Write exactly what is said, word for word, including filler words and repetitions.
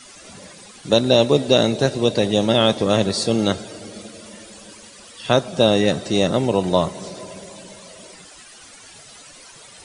بل لا بد أن تثبت جماعة أهل السنة حتى يأتي أمر الله.